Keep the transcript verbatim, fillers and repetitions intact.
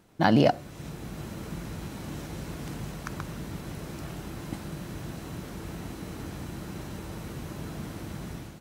哪里啊？